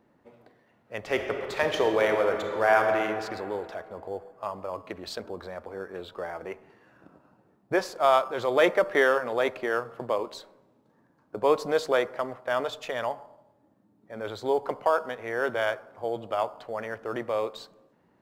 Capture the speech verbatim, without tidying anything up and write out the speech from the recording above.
and take the potential away, whether it's gravity. This is a little technical, um, but I'll give you a simple example here, is gravity. This, uh, there's a lake up here and a lake here for boats. The boats in this lake come down this channel, and there's this little compartment here that holds about twenty or thirty boats.